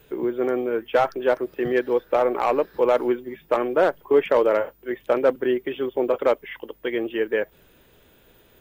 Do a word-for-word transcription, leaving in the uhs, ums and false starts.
O'zining jahon-jahon semiya do'stlarini olib, ular O'zbekistonda ko'ch avdara. O'zbekistonda bir ikki yil sonda turadi, uch quduq degan yerda.